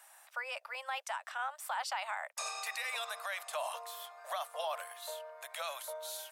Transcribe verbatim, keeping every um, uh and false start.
Free at greenlight.com slash iHeart. Today on the Grave Talks, rough waters, the ghosts,